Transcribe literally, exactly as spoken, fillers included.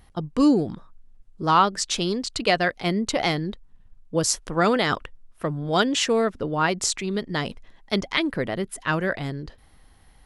A boom, logs chained together end to end, was thrown out from one shore of the wide stream at night and anchored at its outer end.